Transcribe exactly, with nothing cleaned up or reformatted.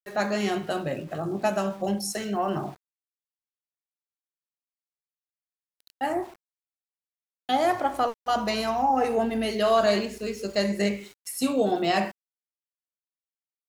está ganhando também. Ela nunca dá um ponto sem nó, não. É, é para falar bem, ó, oh, o homem melhora isso, isso quer dizer, se o homem é